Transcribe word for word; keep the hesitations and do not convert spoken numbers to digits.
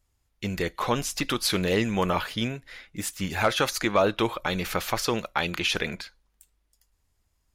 In der konstitutionellen Monarchien ist die Herrschaftsgewalt durch eine Verfassung eingeschränkt.